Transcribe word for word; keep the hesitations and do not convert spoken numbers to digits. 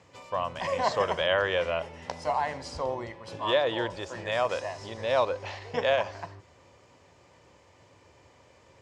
from any sort of area that... So I am solely responsible. Yeah, you just nailed it. You nailed it. Yeah.